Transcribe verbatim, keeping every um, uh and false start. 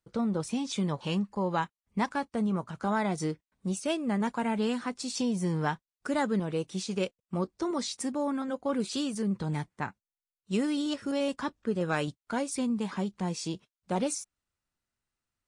ほとんど選手の変更はなかったにもかかわらず、にせんななからゼロはちシーズンは、クラブの歴史で最も失望の残るシーズンとなった。ユーイーエフエー カップではいっかい戦で敗退し、ダレス